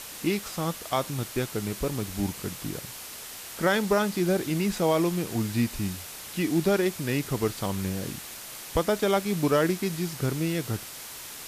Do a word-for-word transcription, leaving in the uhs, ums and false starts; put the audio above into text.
एक साथ आत्महत्या करने पर मजबूर कर दिया। क्राइम ब्रांच इधर इन्हीं सवालों में उलझी थी कि उधर एक नई खबर सामने आई। पता चला कि बुराड़ी के जिस घर में यह घट